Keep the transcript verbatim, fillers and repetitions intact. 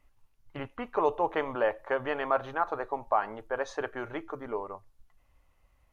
Il piccolo Token Black viene emarginato dai compagni per essere più ricco di loro.